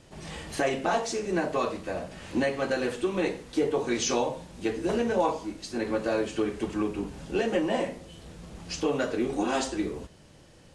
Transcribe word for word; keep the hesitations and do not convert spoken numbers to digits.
Θα υπάρξει δυνατότητα να εκμεταλλευτούμε και το χρυσό, γιατί δεν λέμε όχι στην εκμετάλλευση του ορυκτού πλούτου, λέμε ναι στον νατριούχο άστριο.